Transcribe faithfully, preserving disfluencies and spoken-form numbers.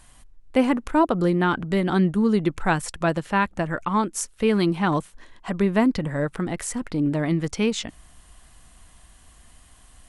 They had probably not been unduly depressed by the fact that her aunt's failing health had prevented her from accepting their invitation.